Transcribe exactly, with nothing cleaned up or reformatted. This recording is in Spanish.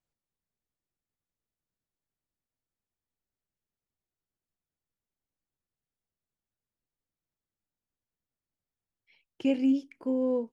¡Qué rico!